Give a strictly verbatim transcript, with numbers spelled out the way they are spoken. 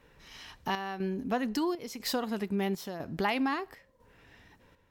Um, wat ik doe is ik zorg dat ik mensen blij maak.